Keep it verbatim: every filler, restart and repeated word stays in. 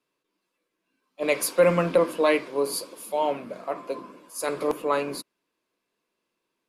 An experimental flight was formed at the Central Flying School.